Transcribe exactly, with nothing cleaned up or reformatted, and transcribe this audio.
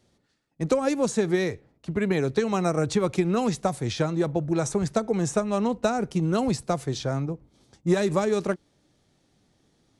Então aí você vê que, primeiro, tem uma narrativa que não está fechando e a população está começando a notar que não está fechando. E aí vai outra